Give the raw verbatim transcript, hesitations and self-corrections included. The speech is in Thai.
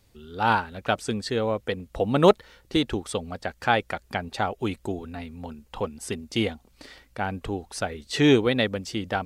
ล่านะครับซึ่งเชื่อว่าเป็นผมมนุษย์ที่ถูกส่งมาจากค่ายกักกันชาวอุยกูร์ในมณฑลซินเจียงการถูกใส่ชื่อไว้ในบัญชีด